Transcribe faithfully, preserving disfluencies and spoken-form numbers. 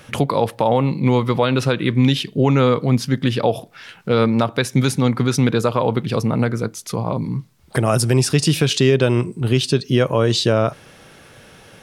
Druck aufbauen. Nur wir wollen das halt eben nicht, ohne uns wirklich auch ähm, nach bestem Wissen und Gewissen mit der Sache auch wirklich auseinandergesetzt zu haben. Genau, also wenn ich es richtig verstehe, dann richtet ihr euch ja